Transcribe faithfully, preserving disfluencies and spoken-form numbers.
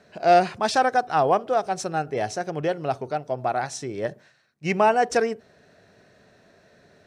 uh, masyarakat awam tuh akan senantiasa kemudian melakukan komparasi ya. Gimana cerita